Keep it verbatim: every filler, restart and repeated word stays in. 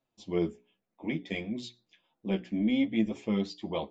with greetings. Let me be the first to welcome